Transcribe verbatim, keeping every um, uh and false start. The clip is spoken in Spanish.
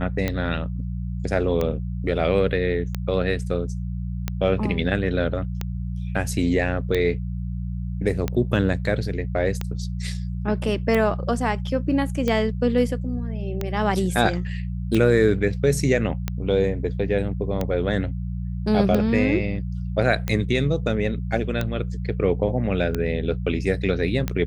maten a, pues, a los violadores, todos estos, todos los Oh, criminales, la verdad. Así ya, pues, desocupan las cárceles para estos. ok, pero, o sea, ¿qué opinas que ya después lo hizo como de mera Ah, avaricia? lo de después sí ya no. Lo de después ya es un poco, pues bueno. Ujú. Aparte, o sea, entiendo también algunas muertes que provocó, como las de los policías que lo seguían, porque